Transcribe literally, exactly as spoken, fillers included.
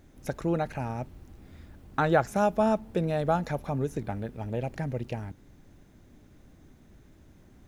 สักครู่นะครับอ่ะอยากทราบว่าเป็นไงบ้างครับความรู้สึกหลังหลังได้รับการบริการ